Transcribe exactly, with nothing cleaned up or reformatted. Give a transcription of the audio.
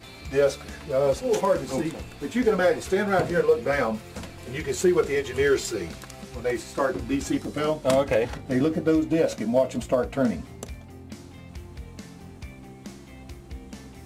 disc. Uh, it's a little hard to see, but you can imagine, stand right here and look down, and you can see what the engineers see when they start the D C propel. Oh, okay. They look at those discs and watch them start turning.